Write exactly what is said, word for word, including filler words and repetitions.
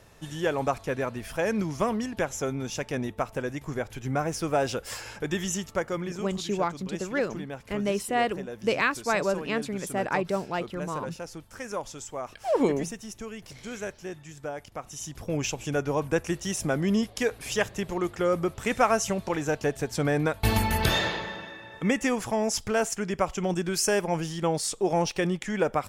Il y a l'embarcadère des Frênes où vingt mille personnes chaque année partent à la découverte du marais sauvage. Des visites pas comme les autres. When she walked into the room and they said they asked why it wasn't answering and it said I don't like your mom. Place à la chasse au trésor ce soir. Et puis c'est historique, deux athlètes du S B A C participeront au championnat d'Europe d'athlétisme à Munich. Fierté pour le club, préparation pour les athlètes cette semaine. Météo France place le département des Deux-Sèvres en vigilance orange canicule à partir